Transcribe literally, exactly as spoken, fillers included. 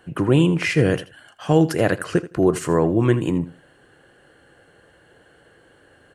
green shirt holds out a clipboard for a woman in